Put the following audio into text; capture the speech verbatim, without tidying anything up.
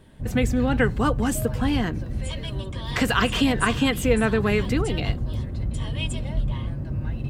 This makes me wonder, what was the plan? Because I can't, I can't see another way of doing it.